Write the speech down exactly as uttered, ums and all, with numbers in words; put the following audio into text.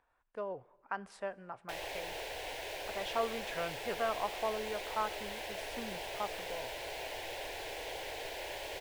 Go, uncertain of my fate, but I shall return hither or follow your party as soon as possible.